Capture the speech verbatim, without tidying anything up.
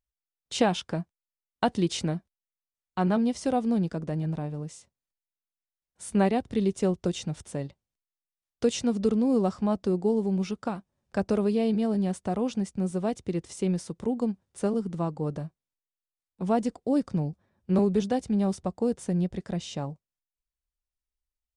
Чашка. Отлично. Она мне все равно никогда не нравилась. Снаряд прилетел точно в цель. Точно в дурную лохматую голову мужика, которого я имела неосторожность называть перед всеми супругом целых два года. Вадик ойкнул, но убеждать меня успокоиться не прекращал.